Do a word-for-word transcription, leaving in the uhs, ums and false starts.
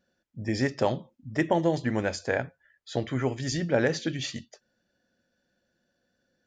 Des étangs, dépendance du monastère, sont toujours visibles à l'est du site.